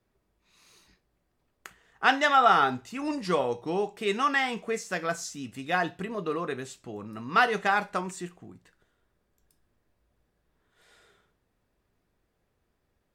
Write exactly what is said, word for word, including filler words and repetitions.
Andiamo avanti. Un gioco che non è in questa classifica ha il primo dolore per Spawn. Mario Kart Home Circuit.